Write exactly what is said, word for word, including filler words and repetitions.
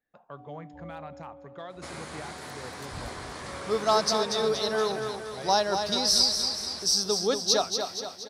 are going to come out on top, regardless of what the action looks like. Moving on to a new inner liner piece. This is the Woodchuck.